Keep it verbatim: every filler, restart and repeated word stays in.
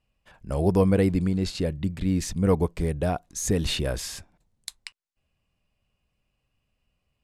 na ũgũthomera ithimi-inĩ cia degrees mĩrongo kenda Celsius.